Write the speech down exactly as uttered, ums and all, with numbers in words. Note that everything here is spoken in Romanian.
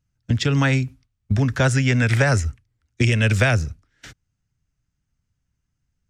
în cel mai bun caz îi enervează. Îi enervează.